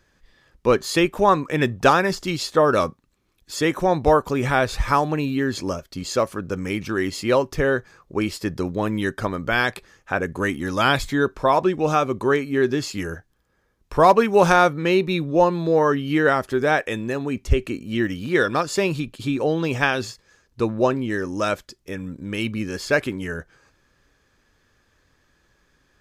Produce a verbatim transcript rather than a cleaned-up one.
But Saquon, in a dynasty startup, Saquon Barkley has how many years left? He suffered the major A C L tear, wasted the one year coming back, had a great year last year, probably will have a great year this year. Probably will have maybe one more year after that, and then we take it year to year. I'm not saying he, he only has the one year left in maybe the second year.